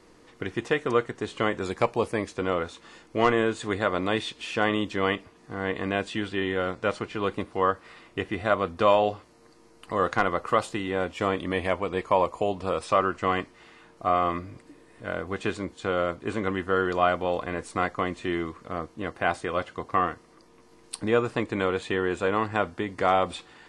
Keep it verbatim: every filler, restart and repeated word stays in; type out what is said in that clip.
But if you take a look at this joint, there's a couple of things to notice. One is we have a nice shiny joint, all right, and that's usually uh, that's what you're looking for. If you have a dull or a kind of a crusty uh, joint, you may have what they call a cold uh, solder joint, um, uh, which isn't uh, isn't going to be very reliable, and it's not going to uh, you know pass the electrical current. And the other thing to notice here is I don't have big gobs